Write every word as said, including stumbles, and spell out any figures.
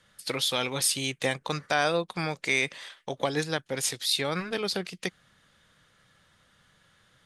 o algo así, ¿te han contado como que, o cuál es la percepción de los arquitectos?